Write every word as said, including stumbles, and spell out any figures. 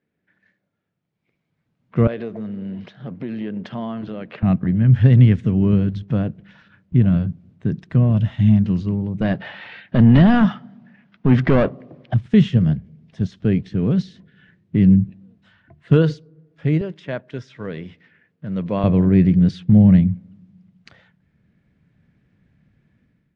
greater than a billion times. I can't remember any of the words, but, you know, that God handles all of that. And now we've got a fisherman to speak to us in First Peter chapter three and the Bible reading this morning.